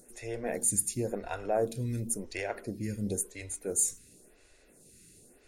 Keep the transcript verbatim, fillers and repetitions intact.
Für Systeme existieren Anleitungen zum Deaktivieren des Dienstes.